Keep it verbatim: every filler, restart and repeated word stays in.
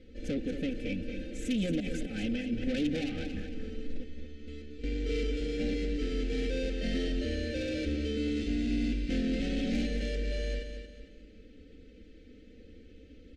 Filter thinking. See you next time and Grave On.